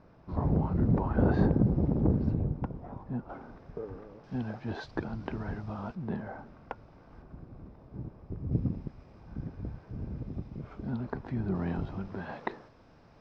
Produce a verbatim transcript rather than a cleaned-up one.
wandered by us. Yeah. And I've just gotten to right about there. And like a few of the rams went back.